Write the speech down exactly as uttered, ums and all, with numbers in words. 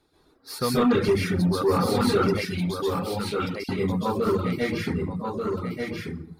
Some editions were also editions were also dated in other location in other location.